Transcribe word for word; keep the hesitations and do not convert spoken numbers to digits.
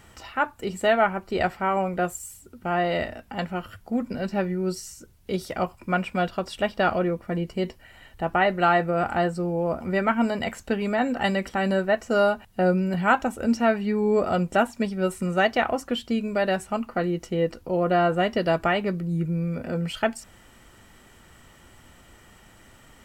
habt. Ich selber habe die Erfahrung, dass bei einfach guten Interviews ich auch manchmal trotz schlechter Audioqualität dabei bleibe. Also wir machen ein Experiment, eine kleine Wette. Ähm, hört das Interview und lasst mich wissen, seid ihr ausgestiegen bei der Soundqualität oder seid ihr dabei geblieben? Ähm, schreibt's